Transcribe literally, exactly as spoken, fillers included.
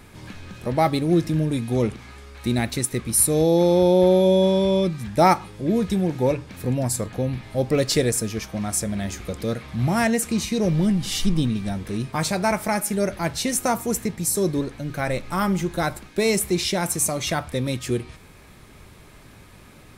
Probabil ultimului gol din acest episod. Da, ultimul gol. Frumos oricum. O plăcere să joci cu un asemenea jucător, mai ales că e și român și din Liga unu. Așadar, fraților, acesta a fost episodul în care am jucat peste șase sau șapte meciuri